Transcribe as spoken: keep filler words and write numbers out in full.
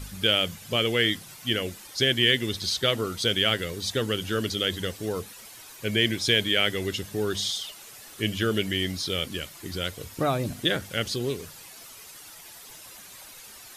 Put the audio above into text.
Uh, by the way, you know, San Diego was discovered, San Diego was discovered by the Germans in nineteen oh four and named it San Diego, which, of course, in German means, uh, yeah, exactly. Well, you know. Yeah, absolutely.